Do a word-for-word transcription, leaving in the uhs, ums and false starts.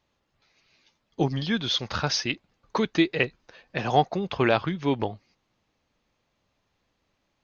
Au milieu de son tracé, côté haie, elle rencontre la rue Vauban.